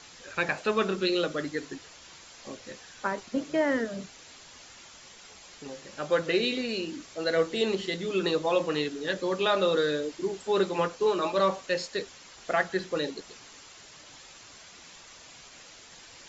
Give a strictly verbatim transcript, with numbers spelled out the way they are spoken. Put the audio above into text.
ஆனா கஷ்டப்பட்டிருப்பீங்களா படிக்கிறதுக்கு? ஓகே படிக்க ஓகே. அப்போ டெய்லி அந்த ரொட்டீன் ஷெட்யூல் நீங்க ஃபாலோ பண்ணிருப்பீங்க. டோட்டலா அந்த ஒரு குரூப் ஃபோருக்கு மட்டும் நம்பர் ஆஃப் டெஸ்ட் ப்ராக்டிஸ் பண்ணிருக்கு.